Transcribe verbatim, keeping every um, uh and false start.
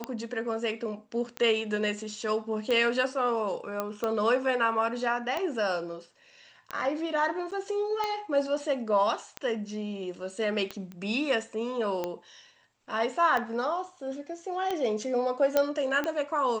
pouco de preconceito por ter ido nesse show, porque eu já sou, eu sou noiva e namoro já há dez anos. Aí viraram pra mim e falaram assim, ué, mas você gosta de... Você é meio que bi, assim, ou... Aí, sabe, nossa, fica assim, ué, gente, uma coisa não tem nada a ver com a outra.